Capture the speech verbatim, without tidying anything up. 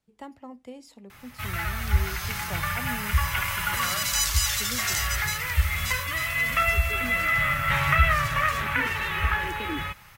Il est implanté sur le continent, mais dépend administrativement de l'Égypte.